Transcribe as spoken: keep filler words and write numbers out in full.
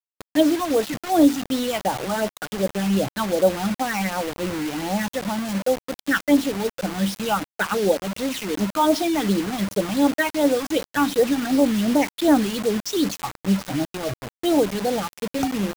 那如果我是中文系毕业的，我要找这个专业，那我的文化呀、我的语言呀这方面都不差，但是我可能需要把我的知识、高深的理论怎么样掰开揉碎，让学生能够明白这样的一种技巧，你可能就要懂。所以我觉得老师根据你